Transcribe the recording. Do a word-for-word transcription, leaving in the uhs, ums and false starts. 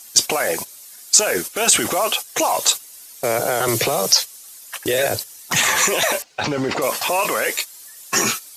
is playing. So, first we've got Plot. Uh, um, Plot. Yeah. And then we've got Hardwick.